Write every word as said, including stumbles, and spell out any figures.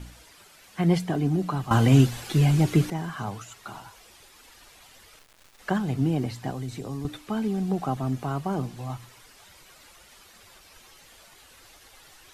Hänestä oli mukavaa leikkiä ja pitää hauskaa. Kallen mielestä olisi ollut paljon mukavampaa valvoa